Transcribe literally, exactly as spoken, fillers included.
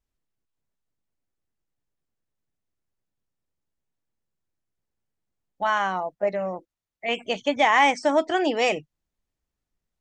Wow, pero es que es que ya eso es otro nivel.